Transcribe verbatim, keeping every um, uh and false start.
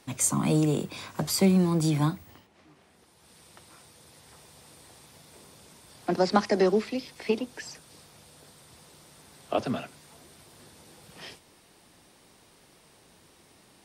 Accent, et il est absolument divin. Und was macht er beruflich, Felix? Warte mal.